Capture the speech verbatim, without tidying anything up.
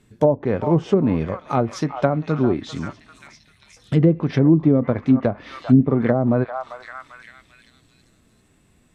poker rossonero al settantaduesimo. Ed eccoci all'ultima partita in programma